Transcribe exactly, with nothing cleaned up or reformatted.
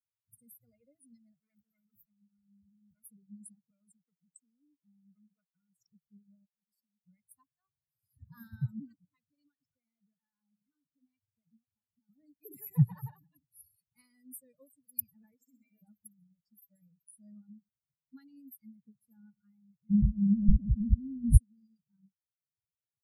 escalators, and then I remember we were from um, the University of New South Wales with the team, and then we got asked if we were auditioning for X Factor. Um, I pretty much said, uh, can't connect, but not that talent. And so ultimately, I've actually made it up here, which is great. So um, my name's Emma Pitcher. I am from a healthcare company in Sydney. Um,